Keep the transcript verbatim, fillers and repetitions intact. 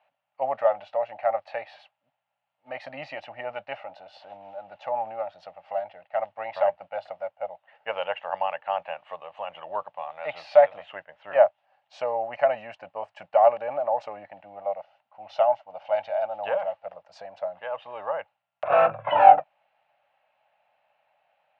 overdrive and distortion kind of takes makes it easier to hear the differences in, in the tonal nuances of a flanger. It kind of brings right. out the best of that pedal. You have that extra harmonic content for the flanger to work upon as, exactly. it's, as it's sweeping through. Yeah. So we kind of used it both to dial it in, and also you can do a lot of cool sounds with a flanger and an overdrive yeah. pedal at the same time. Yeah, absolutely right.